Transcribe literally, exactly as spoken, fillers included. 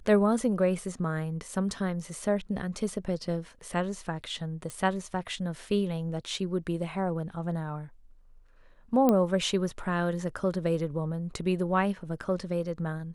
There was in Grace's mind sometimes a certain anticipative satisfaction, the satisfaction of feeling that she would be the heroine of an hour. Moreover, she was proud as a cultivated woman to be the wife of a cultivated man,